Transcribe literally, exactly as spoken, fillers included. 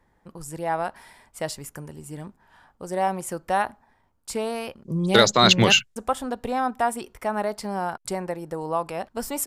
озрява, сега ще ви скандализирам, озрява мисълта, че ня... да станеш мъж. Започвам да приемам тази така наречена джендър идеология. В смисъл,